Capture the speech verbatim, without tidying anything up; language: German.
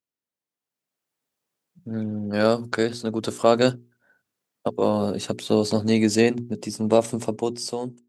Hm, ja, okay, ist eine gute Frage. Aber ich habe sowas noch nie gesehen mit diesen Waffenverbotszone.